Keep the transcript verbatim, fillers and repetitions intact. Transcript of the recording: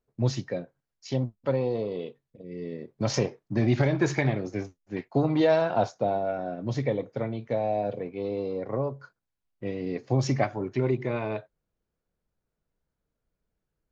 música. Siempre, eh, no sé, de diferentes géneros, desde cumbia hasta música electrónica, reggae, rock, eh, música folclórica.